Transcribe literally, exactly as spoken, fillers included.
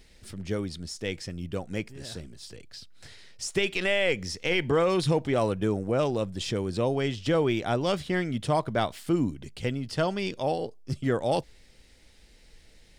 from Joey's mistakes and you don't make the yeah. same mistakes. Steak and eggs. Hey, bros. Hope y'all are doing well. Love the show as always. Joey, I love hearing you talk about food. Can you tell me all your all